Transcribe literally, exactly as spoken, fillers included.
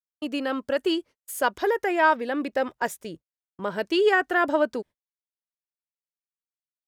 आगामिदिनं प्रति सफलतया विलम्बितम् अस्ति, महती यात्रा भवतु।